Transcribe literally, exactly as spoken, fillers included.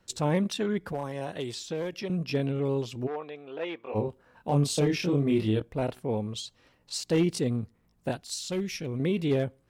It's time to require a Surgeon General's warning label on social media platforms stating that social media